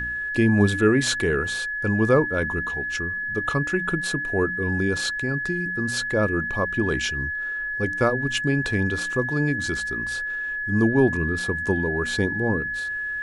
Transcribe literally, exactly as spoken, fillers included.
Game was very scarce, and without agriculture, the country could support only a scanty and scattered population, like that which maintained a struggling existence in the wilderness of the lower Saint Lawrence.